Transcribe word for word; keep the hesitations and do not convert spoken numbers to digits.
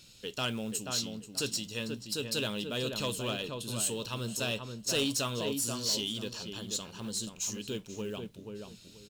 北大联盟主席这几天这这两个礼拜又跳出来，就是说他们在这一张劳资协议的谈判上，他们是绝对不会让步。